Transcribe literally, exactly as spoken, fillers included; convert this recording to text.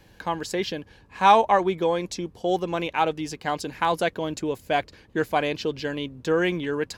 conversation, how are we going to pull the money out of these accounts, and how's that going to affect your financial journey during your retirement?